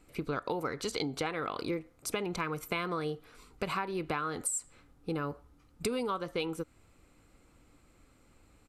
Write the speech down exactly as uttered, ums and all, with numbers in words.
people are over, just in general. You're spending time with family, but how do you balance, you know, doing all the things